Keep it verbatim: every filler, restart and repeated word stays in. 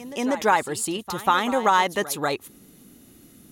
in the driver's seat to find a ride that's right